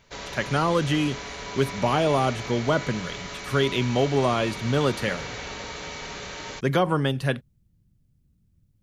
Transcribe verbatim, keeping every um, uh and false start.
technology with biological weaponry to create a mobilized military. The government had